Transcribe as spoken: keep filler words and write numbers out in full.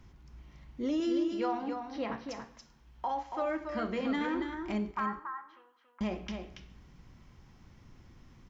Lee Yong-Kiat, Ofer Kavena, and Anna Hek.